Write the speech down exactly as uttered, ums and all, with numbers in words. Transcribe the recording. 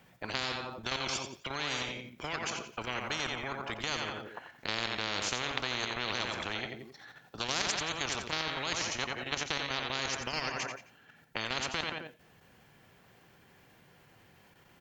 and how those three parts of our being work together. And uh, so it'll be real helpful to you. The last book is The Power of Relationship. It just came out last March, and I spent